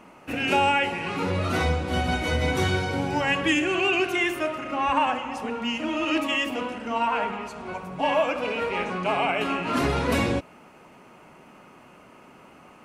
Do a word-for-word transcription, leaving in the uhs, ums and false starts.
Flying, when beauty's the prize, when beauty's the prize, what mortal is dying?